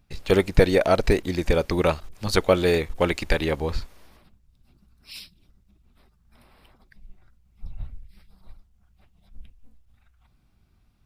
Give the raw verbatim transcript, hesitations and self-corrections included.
Yo le quitaría arte y literatura. No sé cuál le, cuál le quitaría vos.